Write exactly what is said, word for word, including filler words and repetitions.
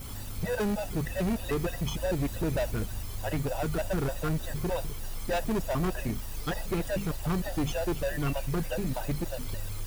हे रंग कुठल्याही लेबलिंग शिवाय विकले जातात आणि ग्राहकाला रसायनचे स्रोत, त्यातील सामग्री आणि त्याच्या संभाव्य विषारी परिणामांबद्दल माहिती सांगते.